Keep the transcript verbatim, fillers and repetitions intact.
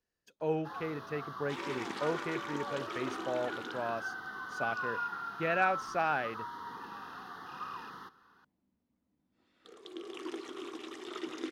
It's okay to take a break. It is okay for you to play baseball, lacrosse, soccer. Get outside.